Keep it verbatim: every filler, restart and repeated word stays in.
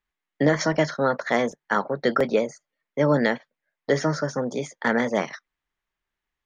neuf cent quatre-vingt-treize A route de Gaudiès, zéro neuf, deux cent soixante-dix à Mazères